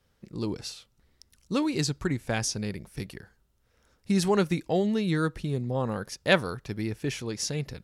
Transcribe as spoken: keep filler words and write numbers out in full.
Louis. Louis is a pretty fascinating figure. He is one of the only European monarchs ever to be officially sainted.